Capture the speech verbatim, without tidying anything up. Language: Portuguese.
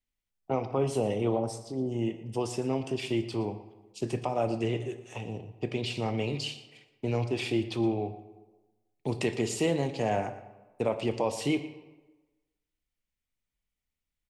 Não, pois é, eu acho que você não ter feito, você ter parado de, eh, repentinamente e não ter feito o T P C, né, que é a terapia pós-ciclo,